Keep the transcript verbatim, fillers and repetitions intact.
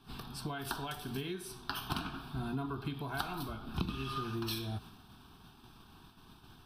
That's why I selected these. Uh, a number of people had them, but these are the uh,